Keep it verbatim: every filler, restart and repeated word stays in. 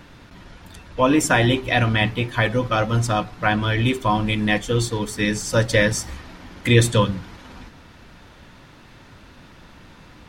Polycyclic aromatic hydrocarbons are primarily found in natural sources such as creosote.